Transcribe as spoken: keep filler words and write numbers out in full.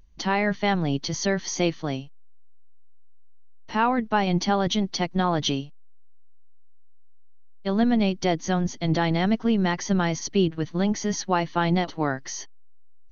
entire family to surf safely. Powered by intelligent technology. Eliminate dead zones and dynamically maximize speed with Linksys Wi-Fi networks.